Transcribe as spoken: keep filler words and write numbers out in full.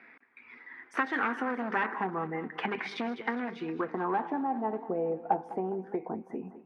Such an oscillating dipole moment can exchange energy with an electromagnetic wave of same frequency.